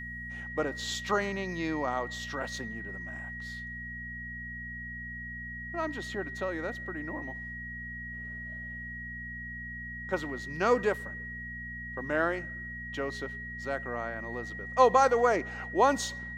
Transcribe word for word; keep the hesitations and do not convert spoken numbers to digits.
but it's straining you out, stressing you to the max. And I'm just here to tell you that's pretty normal. Because it was no different for Mary, Joseph, Zechariah, and Elizabeth. Oh, by the way, once